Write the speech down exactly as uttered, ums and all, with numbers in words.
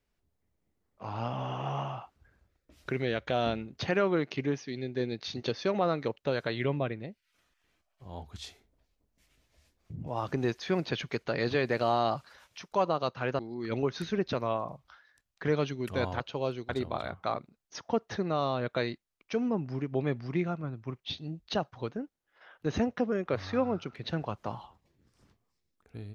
아, 그러면 약간 체력을 기를 수 있는 데는 진짜 수영만 한 게 없다. 약간 이런 말이네. 어, 그치. 와, 근데 수영 진짜 좋겠다. 예전에 내가 축구하다가 다리 다치고 연골 수술했잖아. 그래가지고 내가 아, 다쳐가지고 다리 맞아, 막 맞아. 약간 스쿼트나 약간 이- 좀만 무리, 몸에 무리 가면 무릎 진짜 아프거든? 근데 생각해보니까 수영은 좀 아, 괜찮은 것 같다. 그래.